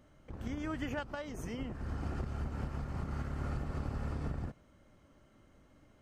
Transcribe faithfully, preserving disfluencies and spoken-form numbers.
Aqui o de Jataizinho.